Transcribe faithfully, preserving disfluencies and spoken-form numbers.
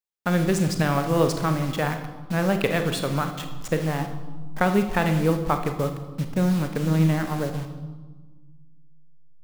I'm in business now as well as Tommy and Jack, and I like it ever so much, said Nat, proudly patting the old pocketbook and feeling like a millionaire already.